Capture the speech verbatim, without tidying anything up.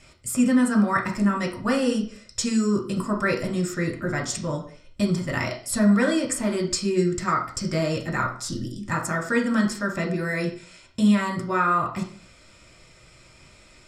see them as a more economic way to incorporate a new fruit or vegetable into the diet. So I'm really excited to talk today about kiwi. That's our fruit of the month for February. And while I